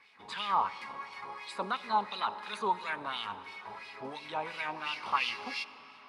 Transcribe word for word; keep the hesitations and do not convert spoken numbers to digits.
ชาติสำนักงานปลัดกระทรวงแรงงานห่วงใยแรงงานไทยทุก